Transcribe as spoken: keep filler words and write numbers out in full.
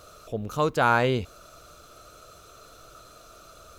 ผมเข้าใจ